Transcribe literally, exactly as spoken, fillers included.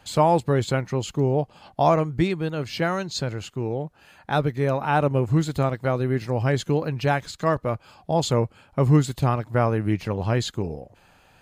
Salisbury Central School, Autumn Beeman of Sharon Center School, Abigail Adam of Housatonic Valley Regional High School, and Jack Scarpa, also of Housatonic Valley Regional High School.